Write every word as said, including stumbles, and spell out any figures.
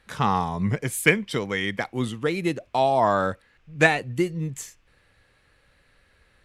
com, essentially, that was rated R, that didn't